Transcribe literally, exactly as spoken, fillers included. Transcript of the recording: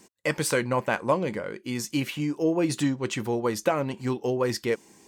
episode not that long ago, is if you always do what you've always done, you'll always get